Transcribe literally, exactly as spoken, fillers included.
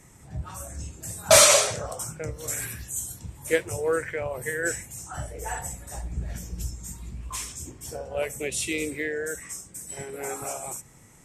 Everybody's getting a workout here. Got a leg machine here, and then uh,